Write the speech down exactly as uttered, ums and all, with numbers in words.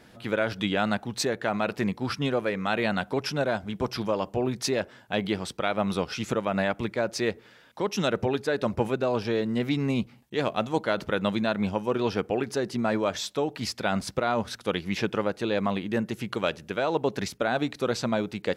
Vraždy Jána Kuciaka, Martiny Kušnírovej, Mariana Kočnera vypočúvala polícia aj k jeho správam zo šifrovanej aplikácie. Kočner policajtom povedal, že je nevinný. Jeho advokát pred novinármi hovoril, že policajti majú až stovky strán správ, z ktorých vyšetrovatelia mali identifikovať dve alebo tri správy, ktoré sa majú týkať